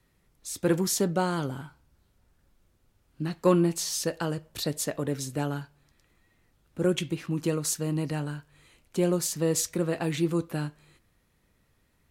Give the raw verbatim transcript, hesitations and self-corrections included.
Zprvu se bála, nakonec se ale přece odevzdala. Proč bych mu tělo své nedala, tělo své z krve a života,